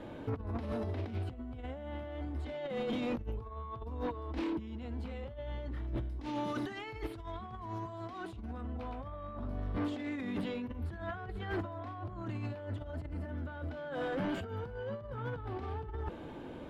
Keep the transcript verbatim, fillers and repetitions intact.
一千年皆因果，一年前无对错，请问我虚惊这剑锋不离而着，千里斩法分数。